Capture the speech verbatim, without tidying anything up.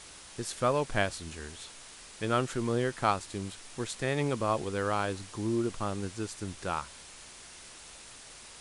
His fellow passengers, in unfamiliar costumes, were standing about with their eyes glued upon the distant dock.